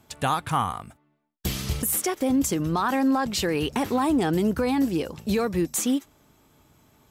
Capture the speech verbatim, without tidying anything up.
dot com. Step into modern luxury at Langham in Grandview. Your boutique